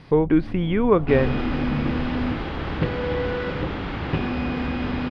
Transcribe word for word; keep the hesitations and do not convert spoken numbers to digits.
Hope to see you again.